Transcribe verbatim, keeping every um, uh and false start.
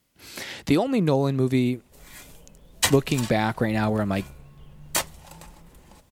The only Nolan movie, looking back right now, where I'm like,